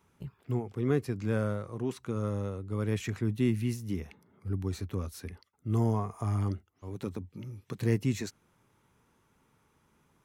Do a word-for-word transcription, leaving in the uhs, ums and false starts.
Ну, понимаете, для русскоговорящих людей везде, в любой ситуации. Но а, вот это патриотическое